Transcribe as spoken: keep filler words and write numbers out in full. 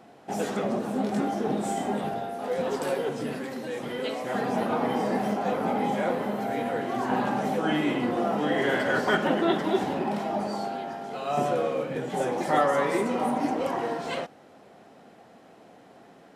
Three. So it's like carré.